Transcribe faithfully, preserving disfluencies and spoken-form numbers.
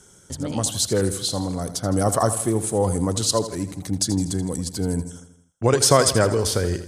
That must be scary for someone like Tammy. I, I feel for him. I just hope that he can continue doing what he's doing. What excites me, I will say,